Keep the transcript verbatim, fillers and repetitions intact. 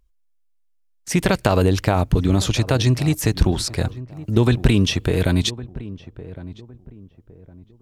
Si trattava del capo di una società gentilizia etrusca, dove il principe era necessario.